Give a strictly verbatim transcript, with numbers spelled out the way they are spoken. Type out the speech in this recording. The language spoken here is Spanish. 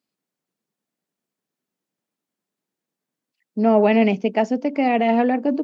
No, bueno, en este caso te quedarás a hablar con tu